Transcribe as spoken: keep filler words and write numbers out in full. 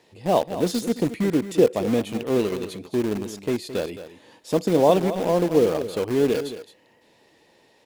help. And this is the computer tip I mentioned earlier that's included in this case study, something a lot of people aren't aware of, so here it is.